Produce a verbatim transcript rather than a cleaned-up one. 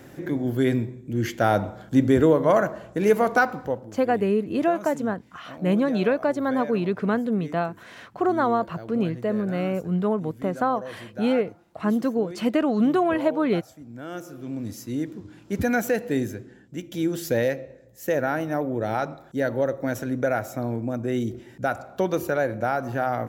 que o governo do estado liberou agora, ele ia voltar para o próprio. 제가 내일 일월까지만, 아, 내년 일월까지만 하고 일을 그만둡니다. 코로나와 바쁜 일 때문에 운동을 못해서 일 관두고 제대로 운동을 해볼 예. finanças do município e tendo a certeza de que o C E será inaugurado e agora com essa liberação eu mandei dar toda a celeridade já